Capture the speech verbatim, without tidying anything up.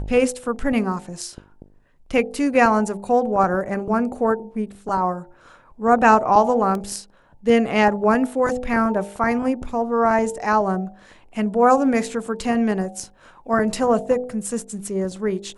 Paste for printing office. Take two gallons of cold water and one quart wheat flour. Rub out all the lumps, then add one-fourth pound of finely pulverized alum and boil the mixture for ten minutes or until a thick consistency is reached.